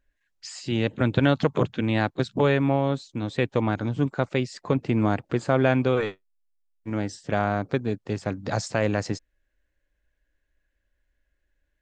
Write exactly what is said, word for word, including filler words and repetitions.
Si de pronto en otra oportunidad pues podemos, no sé, tomarnos un café y s- continuar pues hablando de nuestra, pues de, de sal- hasta de las